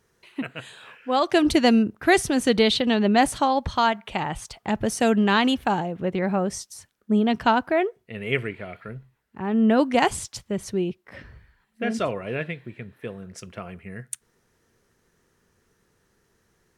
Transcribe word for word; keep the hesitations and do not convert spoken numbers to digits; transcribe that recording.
Welcome to the Christmas edition of the Mess Hall Podcast, episode ninety-five, with your hosts, Lena Cochran. And Avery Cochran. And no guest this week. That's all right. I think we can fill in some time here.